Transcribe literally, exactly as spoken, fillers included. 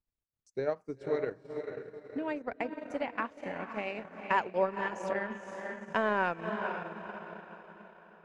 Stay off the Twitter. No, I, I did it after, okay? At Lore Master. Um...